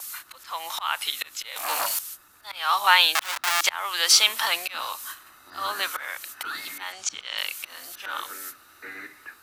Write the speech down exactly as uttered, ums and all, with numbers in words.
不同话题的节目。那也要欢迎加入的新朋友 Oliver、D 番茄跟 John。